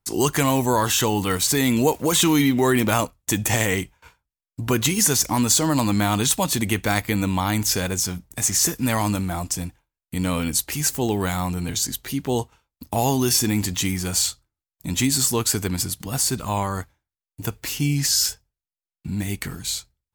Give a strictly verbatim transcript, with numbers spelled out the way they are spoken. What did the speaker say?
looking over our shoulder, saying, what, what should we be worrying about today? But Jesus, on the Sermon on the Mount, I just want you to get back in the mindset as a, as he's sitting there on the mountain, you know, and it's peaceful around, and there's these people all listening to Jesus. And Jesus looks at them and says, blessed are the peacemakers.